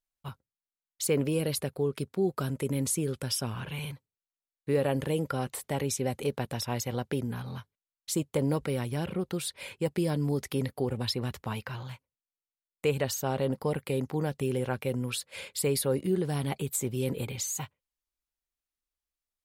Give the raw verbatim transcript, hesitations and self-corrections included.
Sen vierestä kulki puukantinen silta saareen. Pyörän renkaat tärisivät epätasaisella pinnalla. Sitten nopea jarrutus ja pian muutkin kurvasivat paikalle. Tehdassaaren korkein punatiilirakennus seisoi ylväänä etsivien edessä.